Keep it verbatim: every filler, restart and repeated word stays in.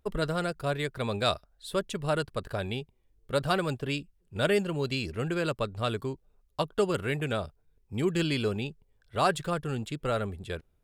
ప్రధాన కార్యక్రమంగా స్వచ్ఛ్ భారత్ పథకాన్ని ప్రధానమంత్రి నరేంద్ర మోదీ రెండువేల పద్నాలుగు అక్టోబర్ రెండున న్యూఢిల్లీలోని రాజ్ ఘాట్ నుంచి ప్రారంభించారు.